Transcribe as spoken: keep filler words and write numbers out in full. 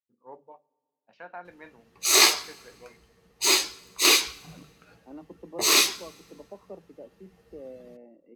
من أوروبا عشان أتعلّم منهم، حاسسها هتفرق برضه. أنا كنت برضه كنت بافكّر في تأسيس